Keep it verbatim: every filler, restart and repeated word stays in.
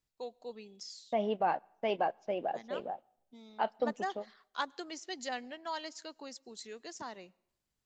Cocoa beans. सही बात, सही बात, सही बात, है ना। सही बात। हम्म अब तुम मतलब पूछो। अब तुम इसमें जनरल नॉलेज का क्विज पूछ रही हो क्या सारे।